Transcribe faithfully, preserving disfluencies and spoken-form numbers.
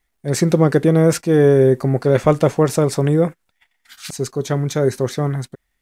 El síntoma que tiene es que como que le falta fuerza al sonido. Se escucha mucha distorsión.